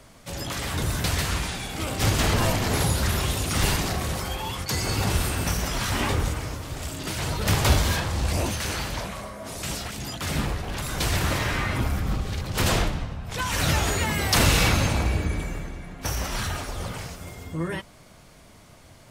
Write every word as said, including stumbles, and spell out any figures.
Red